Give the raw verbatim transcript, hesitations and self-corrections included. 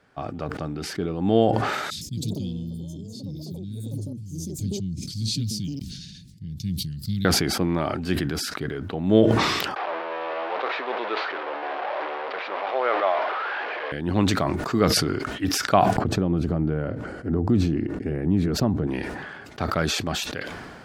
だったんですけれども、ちょっとそうですね、体調を崩しやすい天気が変わりやすいそんな時期ですけれども、あの私事ですけれども、あの私の母親が、えー、日本時間くがついつかこちらの時間でろくじにじゅうさんぷんに他界しまして、